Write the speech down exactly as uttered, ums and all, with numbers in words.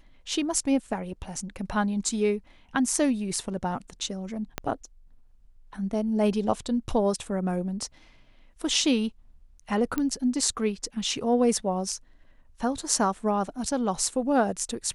She must be a very pleasant companion to you, and so useful about the children, but—" And then Lady Lufton paused for a moment, for she, eloquent and discreet as she always was, felt herself rather at a loss for words to express